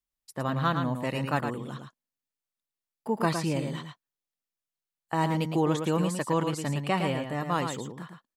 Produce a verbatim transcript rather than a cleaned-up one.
Stavan Hannoverin kaduilla. Kuka siellä? Ääneni kuulosti omissa korvissani käheältä ja vaisulta.